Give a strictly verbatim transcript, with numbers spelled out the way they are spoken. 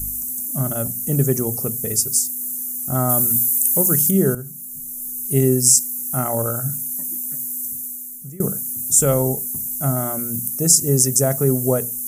on an individual clip basis. Um, over here is our viewer. So um, this is exactly what